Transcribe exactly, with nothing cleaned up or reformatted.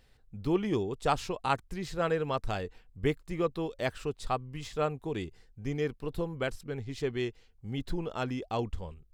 দলীয় চারশো আটত্রিশ রানের মাথায় ব্যক্তিগত একশো ছাব্বিশ রান করে দিনের প্রথম ব্যাটসম্যান হিসেবে মিথুন আলী আউট হন